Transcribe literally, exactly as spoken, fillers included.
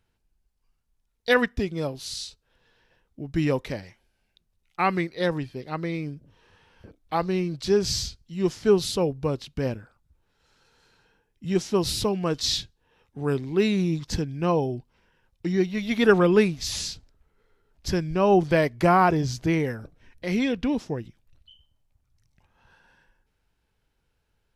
everything else will be okay. I mean, everything. I mean, I mean, just, you'll feel so much better. You'll feel so much relieved to know, you, you, you get a release to know that God is there and He'll do it for you.